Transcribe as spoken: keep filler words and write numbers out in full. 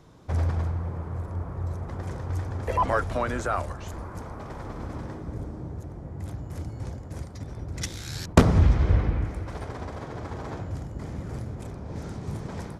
Hardpoint is ours.